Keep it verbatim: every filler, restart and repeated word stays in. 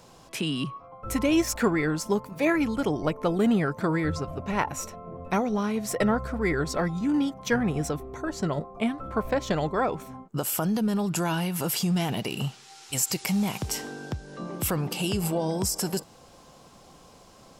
T. Today's careers look very little like the linear careers of the past. Our lives and our careers are unique journeys of personal and professional growth. The fundamental drive of humanity is to connect. From cave walls to the